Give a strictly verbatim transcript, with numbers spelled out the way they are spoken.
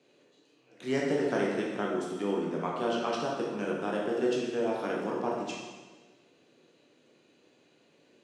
Clientele care trec pragul studioului de machiaj așteaptă cu nerăbdare petrecerile la care vor participa.